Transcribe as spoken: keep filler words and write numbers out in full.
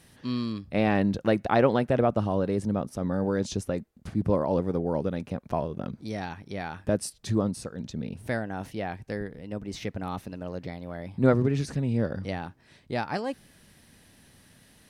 Mm. And like, I don't like that about the holidays and about summer, where it's just like people are all over the world and I can't follow them. Yeah, yeah. That's too uncertain to me. Fair enough. Yeah, they're nobody's shipping off in the middle of January. No, everybody's just kind of here. Yeah, yeah. I like.